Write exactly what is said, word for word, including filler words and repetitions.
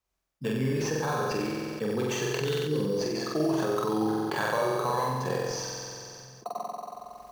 The municipality in which the king rules is also called Cabo Corrientes.